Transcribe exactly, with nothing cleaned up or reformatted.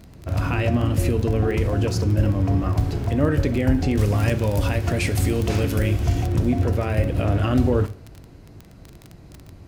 A high amount of fuel delivery or just a minimum amount. In order to guarantee reliable, high-pressure fuel delivery, we provide an onboard